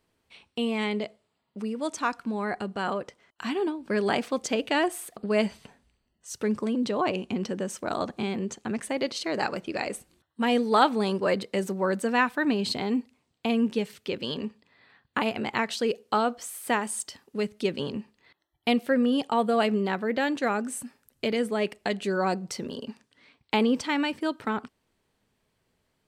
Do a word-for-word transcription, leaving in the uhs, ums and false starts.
And we will talk more about, I don't know, where life will take us with sprinkling joy into this world. And I'm excited to share that with you guys. My love language is words of affirmation and gift giving. I am actually obsessed with giving. And for me, although I've never done drugs, it is like a drug to me. Anytime I feel prompt,